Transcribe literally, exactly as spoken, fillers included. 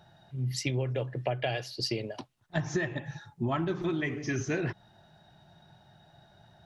see what Doctor Pata has to say now. That's a wonderful lecture, sir.